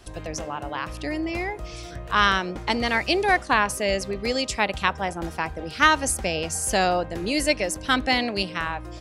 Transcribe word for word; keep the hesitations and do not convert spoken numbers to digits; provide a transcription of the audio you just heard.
but there's a lot of laughter in there. Um, and then our indoor classes, we really try to capitalize on the fact that we have a space. So the music is pumping, we have